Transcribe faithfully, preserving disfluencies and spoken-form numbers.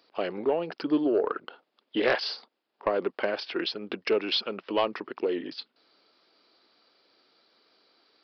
I am going to the Lord." "Yes," cried the pastors and the judges and the philanthropic ladies.